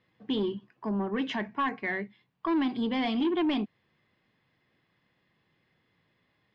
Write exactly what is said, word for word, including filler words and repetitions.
P, como Richard Parker, comen y beben libremente